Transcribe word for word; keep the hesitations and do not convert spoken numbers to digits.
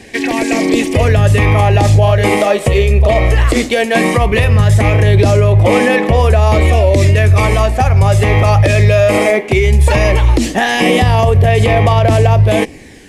Deja la pistola, deja la cuarenta y cinco. Si tienes problemas, arréglalo con el corazón. Deja las armas, deja el R quince. Hey, yo, te llevará la per...